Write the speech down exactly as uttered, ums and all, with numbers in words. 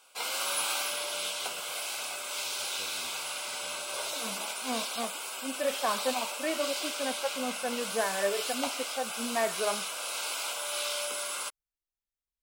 Mm, mm, interessante, no, credo che questo in effetti non sia il mio genere, perché a me se c'è in mezzo la